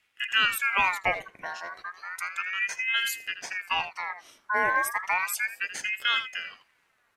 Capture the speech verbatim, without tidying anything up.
It is the last documentation contained in the information fiction folder, known as the Darcy Fiction Folder.